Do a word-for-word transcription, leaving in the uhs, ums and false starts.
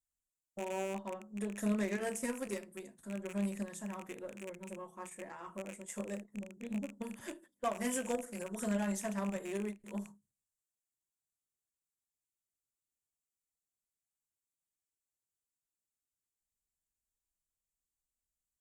哦，好，就可能每个人的天赋点不一样，可能比如说你可能擅长别的，比如说什么滑雪啊，或者说球类，可能老天是公平的，不可能让你擅长每一个运动。